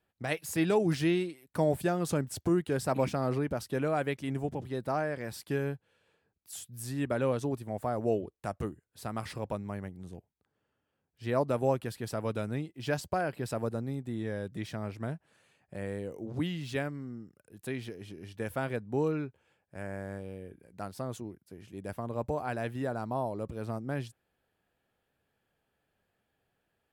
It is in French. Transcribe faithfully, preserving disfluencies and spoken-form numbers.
Ben, c'est là où j'ai confiance un petit peu que ça va changer parce que là, avec les nouveaux propriétaires, est-ce que tu te dis, ben là, eux autres, ils vont faire « Wow, t'as peu, ça marchera pas de même avec nous autres. » J'ai hâte de voir qu'est-ce que ça va donner. J'espère que ça va donner des, euh, des changements. Euh, oui, j'aime, tu sais, je, je, je défends Red Bull euh, dans le sens où je les défendrai pas à la vie, à la mort. Là, présentement, je